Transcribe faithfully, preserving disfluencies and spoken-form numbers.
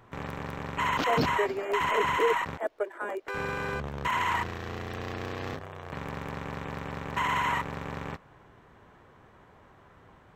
Hepburn Heights.